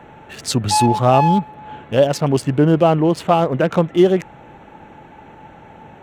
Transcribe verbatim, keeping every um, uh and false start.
zu Besuch haben. Ja, erst mal muss die Bimmelbahn losfahren und dann kommt Erik